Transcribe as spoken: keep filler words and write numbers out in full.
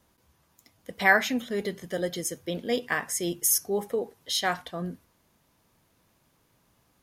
The parish included the villages of Bentley, Arksey, Scawthorpe, Shafton.